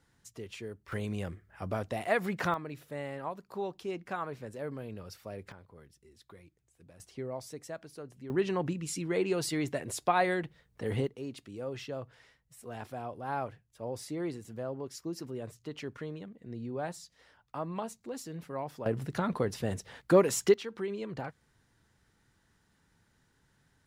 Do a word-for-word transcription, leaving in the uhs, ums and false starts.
Stitcher Premium. How about that? Every comedy fan, all the cool kid comedy fans, everybody knows Flight of Conchords is great. It's the best. Here are all six episodes of the original B B C radio series that inspired their hit H B O show. It's Laugh Out Loud. It's a whole series. It's available exclusively on Stitcher Premium in the U S. A must listen for all Flight of the Conchords fans. Go to Stitcher Premium dot com.